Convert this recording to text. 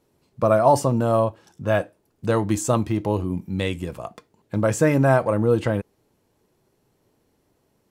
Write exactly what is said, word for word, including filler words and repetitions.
But I also know that there will be some people who may give up. And by saying that, what I'm really trying to